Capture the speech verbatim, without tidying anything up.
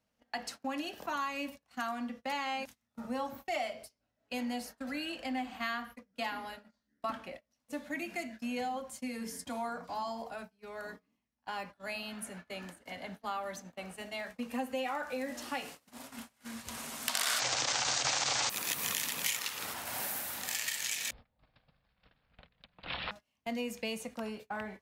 A twenty-five pound bag will fit in this three and a half gallon bucket. It's a pretty good deal to store all of your uh, grains and things and, and flours and things in there because they are airtight. And these basically are